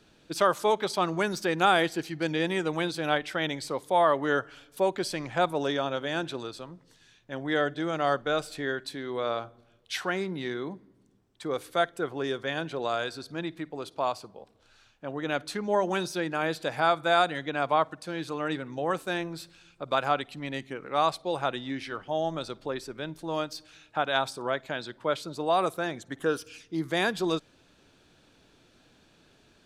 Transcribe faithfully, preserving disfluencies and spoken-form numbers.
It's our focus on Wednesday nights. If you've been to any of the Wednesday night training so far, we're focusing heavily on evangelism, and we are doing our best here to uh, train you to effectively evangelize as many people as possible. And we're going to have two more Wednesday nights to have that, and you're going to have opportunities to learn even more things about how to communicate the gospel, how to use your home as a place of influence, how to ask the right kinds of questions, a lot of things, because evangelism